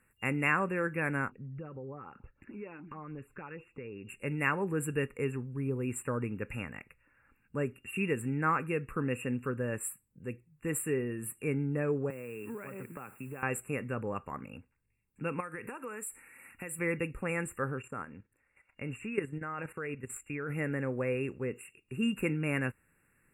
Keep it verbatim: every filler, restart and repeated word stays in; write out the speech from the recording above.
and now they're gonna double up yeah. on the Scottish stage, and now Elizabeth is really starting to panic. Like, she does not give permission for this. Like, this is in no way, right. what the fuck, you guys can't double up on me. But Margaret Douglas has very big plans for her son, and she is not afraid to steer him in a way which he can manifest